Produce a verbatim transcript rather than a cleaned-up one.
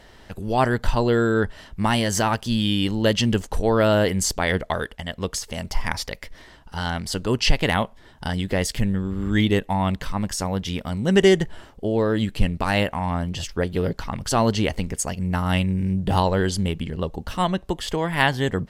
like watercolor, Miyazaki, Legend of Korra inspired art, and it looks fantastic. Um, so go check it out. Uh, you guys can read it on Comixology Unlimited, or you can buy it on just regular Comixology. I think it's like nine dollars. Maybe your local comic book store has it, or